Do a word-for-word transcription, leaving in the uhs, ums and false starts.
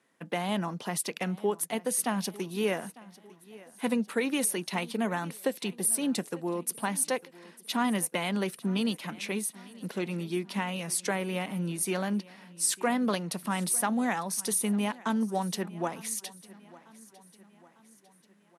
a ban on plastic imports at the start of the year. Having previously taken around fifty percent of the world's plastic, China's ban left many countries, including the U K, Australia and New Zealand, scrambling to find somewhere else to send their unwanted waste.